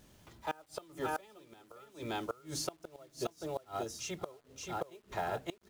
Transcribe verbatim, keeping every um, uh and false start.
have some of your family members use something like this, something like uh, this cheapo, cheapo uh, ink pad, ink